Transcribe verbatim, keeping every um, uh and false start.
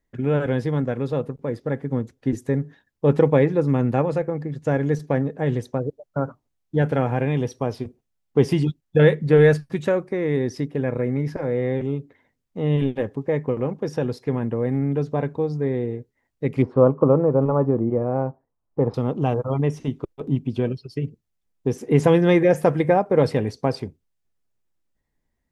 los ladrones y mandarlos a otro país para que conquisten otro país, los mandamos a conquistar el, España, el espacio a- y a trabajar en el espacio. Pues sí, yo, yo, he- yo había escuchado que sí, que la reina Isabel en la época de Colón, pues a los que mandó en los barcos de, de Cristóbal Colón eran la mayoría personas, ladrones y, co- y pilluelos así. Pues esa misma idea está aplicada, pero hacia el espacio.